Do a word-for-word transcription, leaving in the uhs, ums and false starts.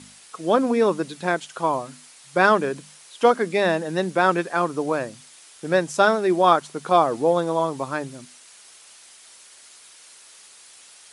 One wheel of the detached car bounded, struck again, and then bounded out of the way. The men silently watched the car rolling along behind them.